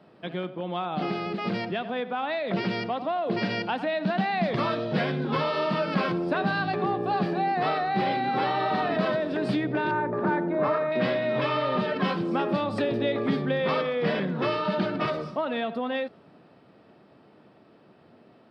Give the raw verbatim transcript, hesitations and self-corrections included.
Que pour moi, bien préparé, pas trop, assez allé. Rock'n'roll, ça m'a réconforté. Je suis plein à craquer. Ma force est décuplée. On est retourné.